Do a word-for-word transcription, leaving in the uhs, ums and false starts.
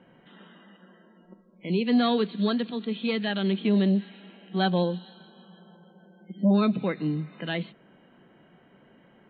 And even though it's wonderful to hear that on a human level, it's more important that I